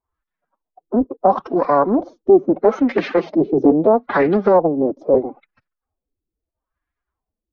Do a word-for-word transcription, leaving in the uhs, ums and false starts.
Bis acht Uhr abends dürfen öffentlich-rechtliche Sender keine Werbung mehr zeigen.